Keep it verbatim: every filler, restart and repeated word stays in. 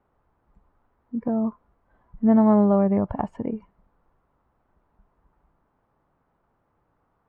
Go. And then I'm going to lower the opacity.